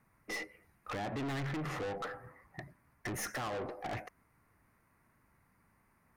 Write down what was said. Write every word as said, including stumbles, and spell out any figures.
grabbed a knife and fork and scowled at